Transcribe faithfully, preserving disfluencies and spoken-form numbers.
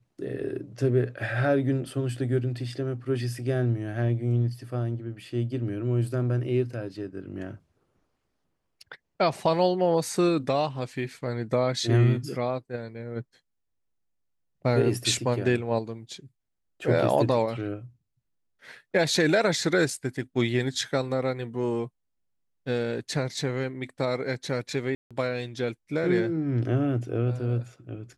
E, tabii her gün sonuçta görüntü işleme projesi gelmiyor. Her gün Unity falan gibi bir şeye girmiyorum. O yüzden ben Air tercih ederim ya. Ya fan olmaması daha hafif, hani daha şey, Evet. rahat yani, evet. Ve Ben estetik pişman ya. değilim aldığım için. Çok E, o da estetik var. duruyor. Ya şeyler aşırı estetik, bu yeni çıkanlar, hani bu e, çerçeve miktarı, e, çerçeveyi bayağı incelttiler ya. Hmm, evet, evet, E, evet, evet.